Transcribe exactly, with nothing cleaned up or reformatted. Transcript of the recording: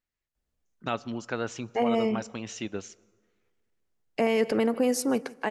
nas músicas assim fora das mais É, conhecidas. é, eu também não conheço muito.